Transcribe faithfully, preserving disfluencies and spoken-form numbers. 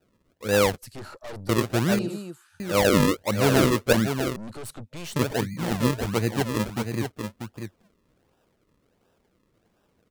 е, таких арт-декорів, е, або навіть там мікроскопічних, багатьох